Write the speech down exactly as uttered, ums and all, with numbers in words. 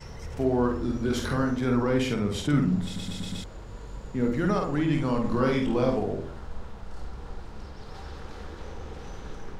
for this current generation of students. You know, if you're not reading on grade level,